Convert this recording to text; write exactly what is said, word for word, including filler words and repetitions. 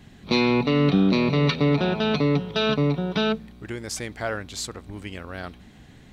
We're doing the same pattern, just sort of moving it around.